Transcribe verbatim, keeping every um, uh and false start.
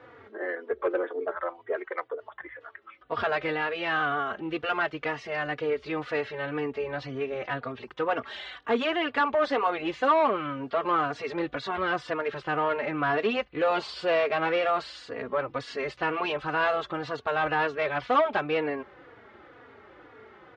eh, después de la Segunda Guerra Mundial y que no podemos traicionarlos. Ojalá que la vía diplomática sea la que triunfe finalmente y no se llegue al conflicto. Bueno, ayer el campo se movilizó, en torno a seis mil personas se manifestaron en Madrid. Los eh, ganaderos, eh, bueno, pues están muy enfadados con esas palabras de Garzón, también en